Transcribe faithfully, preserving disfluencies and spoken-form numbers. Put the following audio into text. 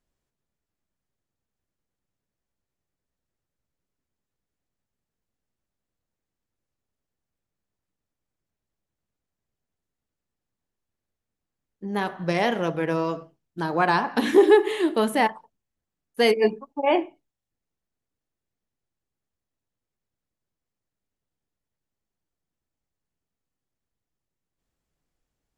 Na, berro, pero naguará. O sea, se dio el toque.